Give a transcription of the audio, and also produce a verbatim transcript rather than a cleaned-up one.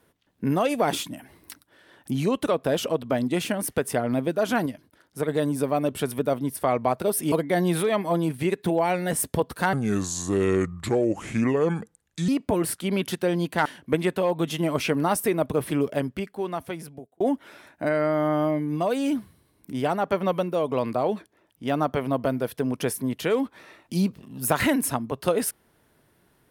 No i właśnie, jutro też odbędzie się specjalne wydarzenie zorganizowane przez wydawnictwo Albatros i organizują oni wirtualne spotkanie z Joe Hillem i polskimi czytelnikami. Będzie to o godzinie osiemnastej na profilu Empiku na Facebooku. No i ja na pewno będę oglądał, ja na pewno będę w tym uczestniczył i zachęcam, bo to jest